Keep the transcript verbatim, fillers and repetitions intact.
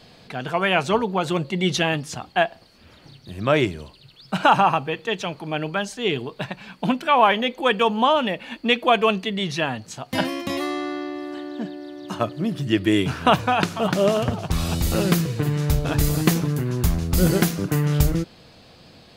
che lavora solo con la sua intelligenza. Eh. E ma io? Ah, per te c'è come un pensiero. Non trovi né qua domani né qua d'intelligenza. Ah, mica di bene.